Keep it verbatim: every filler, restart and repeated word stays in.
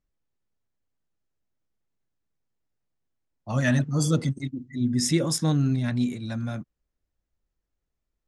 اه يعني انت قصدك ال- ال- البي سي اصلا يعني لما